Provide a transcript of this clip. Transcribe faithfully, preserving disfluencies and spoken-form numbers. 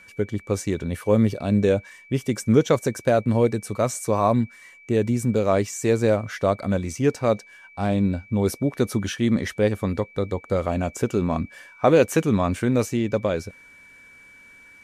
wirklich passiert. Und ich freue mich, einen der wichtigsten Wirtschaftsexperten heute zu Gast zu haben, der diesen Bereich sehr, sehr stark analysiert hat, ein neues Buch dazu geschrieben. Ich spreche von Doktor Doktor Rainer Zittelmann. Hallo Herr Zittelmann, schön, dass Sie dabei sind.